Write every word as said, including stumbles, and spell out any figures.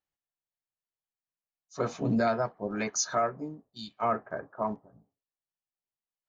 Fue fundada por Lex Harding y Arcade Company.